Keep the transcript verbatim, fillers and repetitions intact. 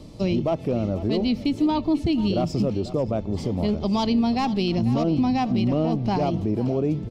Foi. Que bacana, viu? Foi difícil, mas eu consegui. Graças a Deus. Qual bairro que você mora? Eu, eu moro em Mangabeira, Man... só em Mangabeira, Mangabeira, Mangabeira, morei